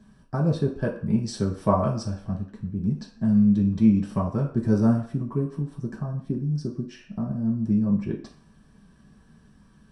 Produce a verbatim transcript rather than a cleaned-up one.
I let her pet me so far as I find it convenient, and indeed, Father, because I feel grateful for the kind feelings of which I am the object.